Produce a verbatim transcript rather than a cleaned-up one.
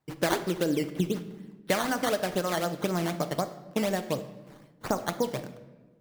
disperately îl deschid, cea mai nasoală caserolă avea cu cel mai nasol de fapt, pune-le acolo. Sau acoperă.